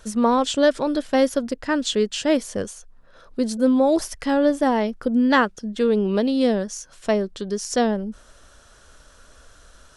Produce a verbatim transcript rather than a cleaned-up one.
Smarch left on the face of the country traces which the most careless eye could not, during many years, fail to discern.